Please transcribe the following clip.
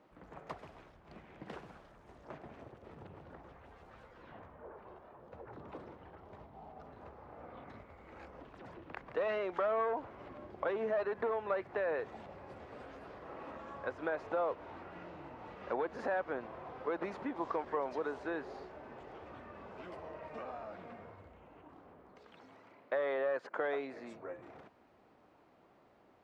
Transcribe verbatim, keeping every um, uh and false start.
Dang, bro. Why you had to do him like that? That's messed up. And what just happened? Where these people come from? What is this? Hey, that's crazy.